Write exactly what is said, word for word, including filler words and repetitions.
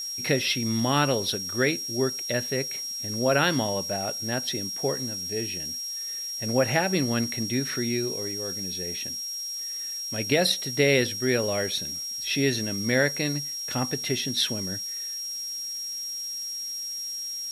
because she models a great work ethic and what I'm all about, and that's the importance of vision and what having one can do for you or your organization. My guest today is Bria Larson. She is an American competition swimmer